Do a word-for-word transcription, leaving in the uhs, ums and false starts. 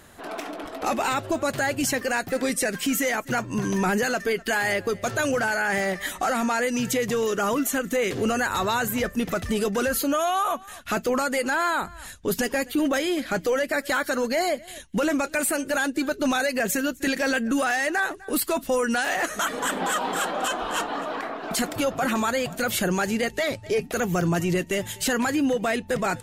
अब आपको पता है कि शकरात पे कोई चरखी से अपना मांझा लपेट रहा है, कोई पतंग उड़ा रहा है, और हमारे नीचे जो राहुल सर थे उन्होंने आवाज दी अपनी पत्नी को, बोले सुनो हथौड़ा देना। उसने कहा क्यों भाई, हथौड़े का क्या करोगे? बोले मकर संक्रांति पे तुम्हारे घर से जो तिल का लड्डू आया है ना उसको फोड़ना है। छत के ऊपर हमारे एक तरफ शर्मा जी रहते हैं, एक तरफ वर्मा जी रहते हैं। शर्मा जी मोबाइल पे बात